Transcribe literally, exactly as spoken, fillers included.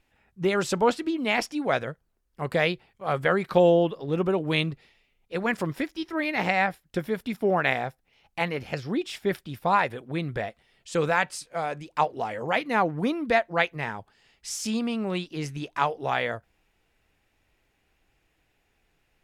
There's supposed to be nasty weather, okay? Uh, very cold, a little bit of wind. It went from fifty-three and a half to fifty-four and a half, and it has reached fifty-five at WynnBET. So that's uh, the outlier. Right now, WynnBET right now seemingly is the outlier.